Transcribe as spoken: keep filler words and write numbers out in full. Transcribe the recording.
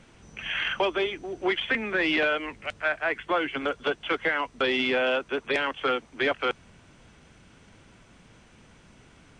Well, the, we've seen the um, uh, explosion that, that took out the, uh, the the outer, the upper